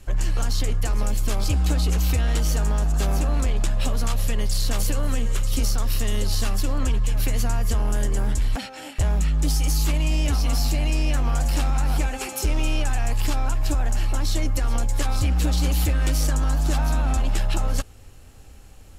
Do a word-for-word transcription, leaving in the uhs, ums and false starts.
Line straight down my throat. She push it, feelings on my throat. Too many hoes, I'm finna choke. Too many kiss, I'm finna jump. Too many fears, I don't wanna know. uh, yeah. Bitch, it's finny, bitch, it's finny on my car. Gotta continue all that car. I put her line straight down my throat. She push it, feelings on my throat. Too many hoes.